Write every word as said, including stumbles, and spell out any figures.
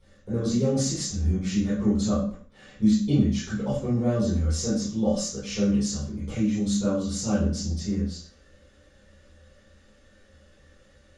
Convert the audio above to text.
and there was a young sister whom she had brought up, whose image could often rouse in her a sense of loss that showed itself in occasional spells of silence and tears.